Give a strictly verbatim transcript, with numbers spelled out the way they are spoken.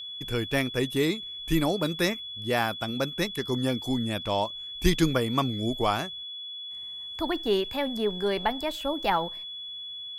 thời trang tái chế, thi nấu bánh tét và tặng bánh tét cho công nhân khu nhà trọ, thi trưng bày mâm ngũ quả. Thưa quý vị, theo nhiều người bán vé số dạo,